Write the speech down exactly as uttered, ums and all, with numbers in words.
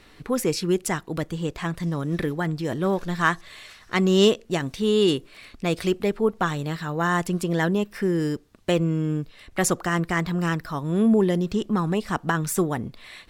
ผู้เสียชีวิตจากอุบัติเหตุทางถนนหรือวันเหยื่อโลกนะคะอันนี้อย่างที่ในคลิปได้พูดไปนะคะว่าจริงๆแล้วเนี่ยคือเป็นประสบการณ์การทำงานของมูลนิธิเมาไม่ขับบางส่วน